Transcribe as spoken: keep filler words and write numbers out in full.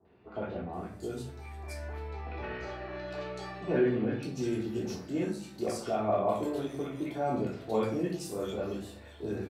What kind of Germanic das ist. Ja, wenn die Menschen, die, die demonstrieren, die auch klare Erwartungen an die Politik haben, das freut mich, weil dadurch äh,